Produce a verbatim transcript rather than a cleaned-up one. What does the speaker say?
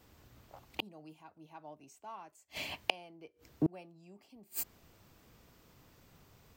you know, we have we have all these thoughts, and when you can